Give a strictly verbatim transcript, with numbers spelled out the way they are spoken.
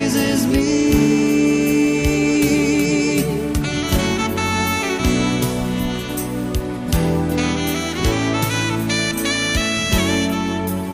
pleases me.